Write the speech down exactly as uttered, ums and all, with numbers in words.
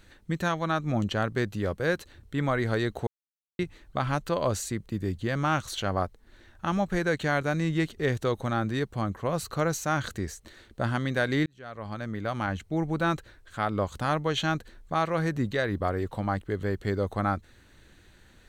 می‌تواند منجر به دیابت، بیماری‌های کلیه و حتی آسیب دیدگی مغز شود. اما پیدا کردن یک اهدا کننده پانکراس کار سختی است. به همین دلیل جراحان میلا مجبور بودند خلاق‌تر باشند و راه دیگری برای کمک به وی پیدا کنند.